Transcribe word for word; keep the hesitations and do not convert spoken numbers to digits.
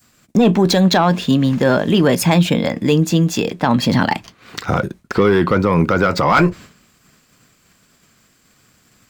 内部征召提名的立委参选人林金杰到我们线上来。好，各位观众大家早安。